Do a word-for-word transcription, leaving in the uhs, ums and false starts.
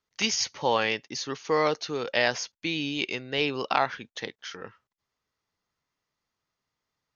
This point is referred to as B in naval architecture.